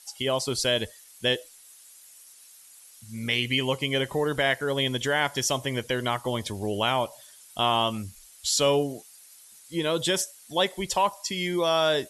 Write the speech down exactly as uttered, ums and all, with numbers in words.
He also said that maybe looking at a quarterback early in the draft is something that they're not going to rule out. Um, so, you know, just like we talked to you uh,